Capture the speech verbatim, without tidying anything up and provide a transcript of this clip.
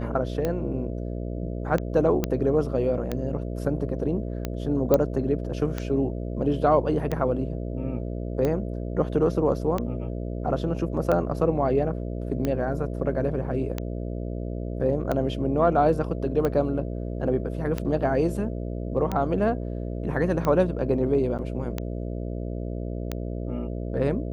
علشان حتى لو تجربة صغيرة. يعني انا رحت سانت كاترين عشان مجرد تجربة اشوف الشروق، ماليش دعوة بأي حاجة حواليها، مم. فاهم؟ رحت الأقصر وأسوان مم. علشان اشوف مثلا آثار معينة في دماغي عايز اتفرج عليها في الحقيقة، فاهم؟ انا مش من النوع اللي عايز اخد تجربة كاملة، انا بيبقى في حاجة في دماغي عايزها بروح اعملها، الحاجات اللي حواليها بتبقى جانبية بقى مش مهم، مم. فاهم؟